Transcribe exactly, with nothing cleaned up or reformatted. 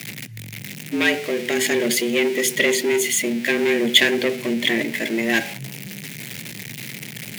Michael pasa los siguientes tres meses en cama luchando contra la enfermedad.